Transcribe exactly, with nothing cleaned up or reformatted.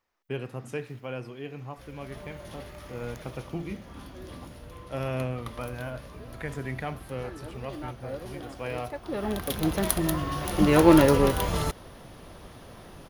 wäre tatsächlich, weil er so ehrenhaft immer gekämpft hat, äh, Katakuri. Äh, weil er, du kennst ja den Kampf äh, zwischen Ruffy und Katakuri, das war ja...